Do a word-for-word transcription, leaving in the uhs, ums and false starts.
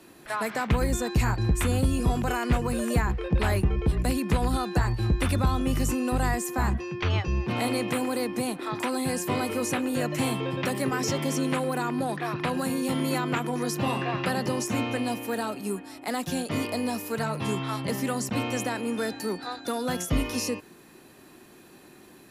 Like that boy is a cap, saying he home but I know where he at. Like, bet he blowing her back, think about me cause he know that it's fat. Damn. And it been what it been, calling his phone like he'll send me a pin. Ducking my shit cause he know what I'm on, but when he hit me I'm not gonna respond. But I don't sleep enough without you, and I can't eat enough without you. If you don't speak, does that mean we're through? Don't like sneaky shit.